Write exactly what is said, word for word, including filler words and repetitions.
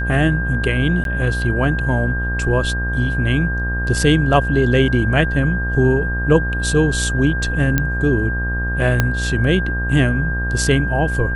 And again, as he went home towards evening, the same lovely lady met him, who looked so sweet and good, and she made him the same offer.